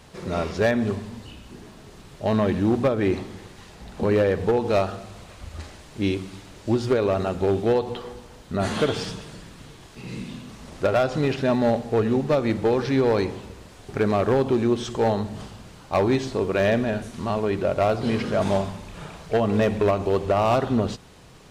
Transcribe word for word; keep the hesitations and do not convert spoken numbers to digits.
na zemlju, onoj ljubavi koja je Boga i uzvela na Golgotu, na krst, da razmišljamo o ljubavi Božjoj prema rodu ljudskom, a u isto vrijeme malo i da razmišljamo o neblagodarnosti